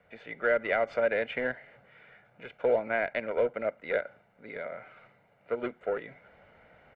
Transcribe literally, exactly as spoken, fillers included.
So you grab the outside edge here, just pull on that, and it'll open up the uh, the uh, the loop for you.